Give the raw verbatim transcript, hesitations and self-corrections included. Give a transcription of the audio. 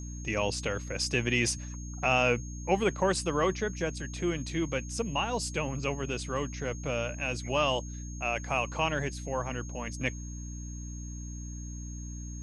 the All-Star festivities. Uh, over the course of the road trip, Jets are two and two, but some milestones over this road trip uh, as well. Uh, Kyle Connor hits four hundred points. Nick